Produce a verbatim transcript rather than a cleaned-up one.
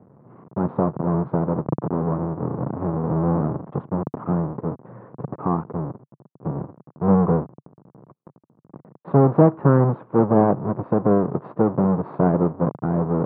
myself alongside other people who wanted to have a little more, just more time to, to talk and, and mingle. So exact times for that, like I said, it's still being decided, but I will